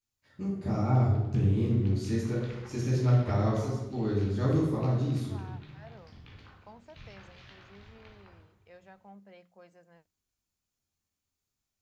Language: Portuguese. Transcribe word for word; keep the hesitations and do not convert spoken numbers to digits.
Um carro, prêmio, cesta, cesta de Natal, essas coisas. Já ouviu falar disso? Claro, com certeza. Inclusive, eu já comprei coisas, né?